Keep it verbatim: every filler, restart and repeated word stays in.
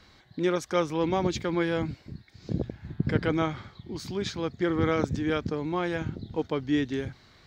Мне рассказывала мамочка моя, как она услышала первый раз девятого мая о победе.